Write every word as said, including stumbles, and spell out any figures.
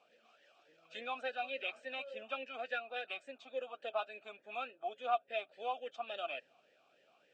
김 검사장이 넥슨의 김정주 회장과 넥슨 측으로부터 받은 금품은 모두 합해 구억 오천만 원에